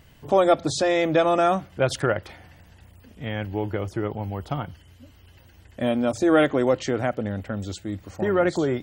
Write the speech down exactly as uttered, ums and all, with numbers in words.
Pulling up the same demo now? That's correct. And we'll go through it one more time. And uh, theoretically, what should happen here in terms of speed performance? Theoretically,